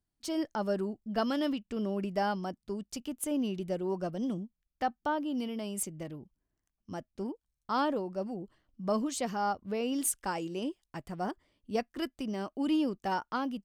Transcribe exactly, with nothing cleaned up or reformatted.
Chill ಅವರು ಗಮನವಿಟ್ಟು ನೋಡಿದ ಮತ್ತು ಚಿಕಿತ್ಸೆ ನೀಡಿದ ರೋಗವನ್ನು ತಪ್ಪಾಗಿ ನಿರ್ಣಯಿಸಿದ್ದರು ಮತ್ತು ಆ ರೋಗವು ಬಹುಶಃ ವೈಲ್ಸ್ ಕಾಯಿಲೆ ಅಥವಾ ಯಕೃತ್ತಿನ ಉರಿಯೂತ ಆಗಿತ್ತು.